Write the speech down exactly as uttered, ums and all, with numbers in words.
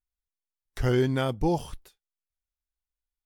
Kölner Bucht,